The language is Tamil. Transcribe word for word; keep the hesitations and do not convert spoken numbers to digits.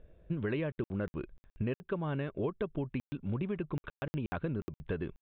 விளையாட்டு உணர்வு நெருக்கமான ஓட்டப் போட்டியில் முடிவெடுக்கும் காரணியாக நிரூபித்தது.